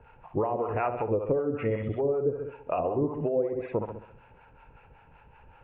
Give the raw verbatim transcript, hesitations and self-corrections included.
Robert Hassel the third, James Wood, uh, Luke Boyd from